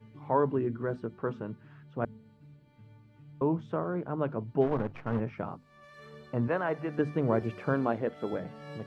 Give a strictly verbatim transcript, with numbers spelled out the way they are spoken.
horribly aggressive person. So I, oh, sorry, I'm like a bull in a china shop. And then I did this thing where I just turned my hips away.